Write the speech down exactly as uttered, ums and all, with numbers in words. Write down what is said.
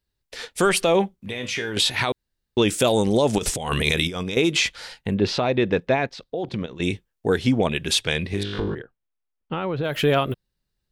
First, though, Dan shares how he fell in love with farming at a young age and decided that that's ultimately where he wanted to spend his career. I was actually out in